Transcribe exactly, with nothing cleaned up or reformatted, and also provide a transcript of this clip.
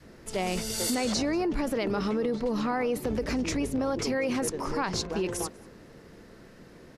Day. Nigerian President Muhammadu Buhari said the country's military has crushed the ex-